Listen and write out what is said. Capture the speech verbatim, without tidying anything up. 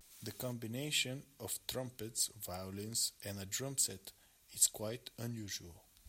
The combination of trumpets, violins and a drum set is quite unusual.